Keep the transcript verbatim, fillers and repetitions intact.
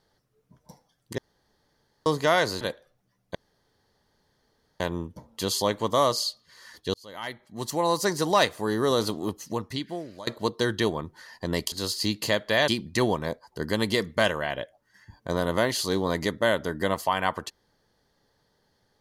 Yeah, those guys, isn't it? And just like with us, just like I, it's one of those things in life where you realize that when people like what they're doing and they just he kept at keep doing it, they're gonna get better at it, and then eventually, when they get better, they're gonna find opportunity.